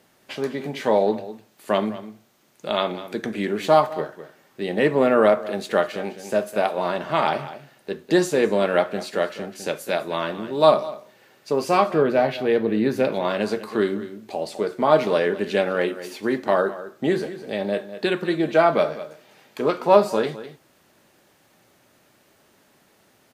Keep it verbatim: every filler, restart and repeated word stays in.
be controlled from um, the computer software. The enable interrupt instruction sets that line high. The disable interrupt instruction sets that line low. So the software is actually able to use that line as a crude pulse width modulator to generate three-part music, and it did a pretty good job of it. If you look closely,